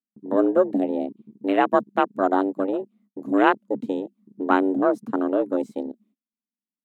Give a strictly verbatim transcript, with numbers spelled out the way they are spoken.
বন্দুকধাৰীয়ে নিৰাপত্তা প্ৰদান কৰি ঘোঁৰাত উঠি বান্ধৰ স্থানলৈ গৈছিল।